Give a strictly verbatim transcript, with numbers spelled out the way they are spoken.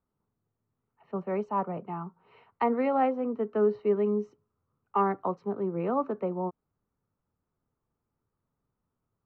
I feel very sad right now. And realizing that those feelings aren't ultimately real, that they won't